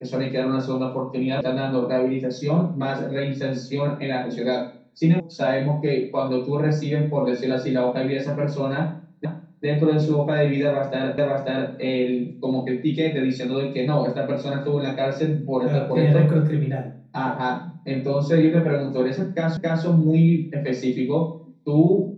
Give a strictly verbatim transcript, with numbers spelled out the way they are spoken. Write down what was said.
eso hay que dar una segunda oportunidad. Están dando rehabilitación más reinserción en la sociedad. Sin embargo, sabemos que cuando tú recibes, por decirlo así, la hoja de vida de esa persona, dentro de su hoja de vida va a estar, va a estar el, como que el ticket diciendo de que no, esta persona estuvo en la cárcel por esto. Por esto. Récord criminal. Ajá. Entonces yo te pregunto, en ese caso, caso muy específico, tú